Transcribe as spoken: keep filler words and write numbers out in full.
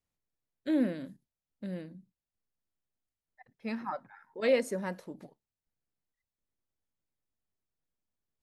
嗯嗯，挺好的，我也喜欢徒步。